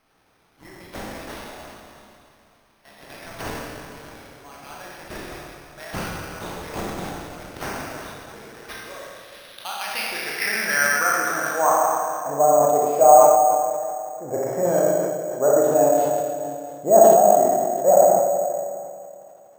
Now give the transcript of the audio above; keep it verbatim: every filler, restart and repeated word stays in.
The cocoon represents, yes, thank you, yeah.